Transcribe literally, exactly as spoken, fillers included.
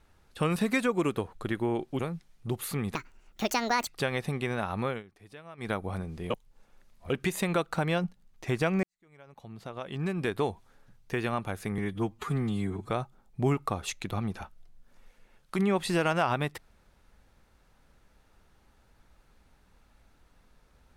전 세계적으로도 그리고 우리는 높습니다. 결장과 직장에 생기는 암을 대장암이라고 하는데요. 얼핏 생각하면 대장내시경이라는 검사가 있는데도 대장암 발생률이 높은 이유가 뭘까 싶기도 합니다. 끊임없이 자라는 암의 특...